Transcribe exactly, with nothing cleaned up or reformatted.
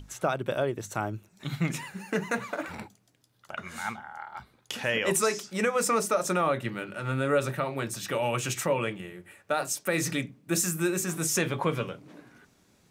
Started a bit early this time. Banana. Chaos. It's like, you know when someone starts an argument and then they realise I can't win, so just go, oh, I was just trolling you. That's basically, this is the, this is the Civ equivalent.